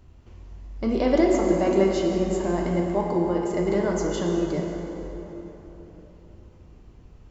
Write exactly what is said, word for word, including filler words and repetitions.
And the evidence of the backlash against her and that walkover is evident on social media.